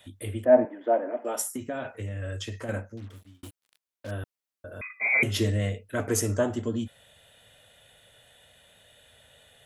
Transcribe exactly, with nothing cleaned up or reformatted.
evitare di usare la plastica e cercare appunto di eh, eleggere rappresentanti politici